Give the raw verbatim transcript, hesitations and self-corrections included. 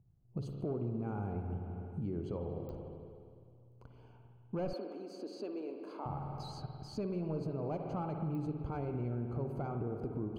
was forty-nine years old. Rest in peace to Simeon Cox. Simeon was an electronic music pioneer and co-founder of the group